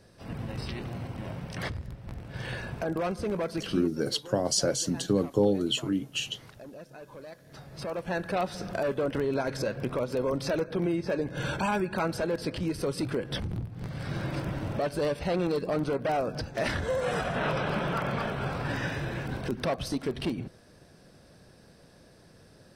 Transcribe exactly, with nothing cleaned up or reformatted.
And one thing about the through this process until a goal is reached. And as I collect sort of handcuffs, I don't really like that because they won't sell it to me, selling, ah, we can't sell it, the key is so secret. But they have hanging it on their belt. The top secret key.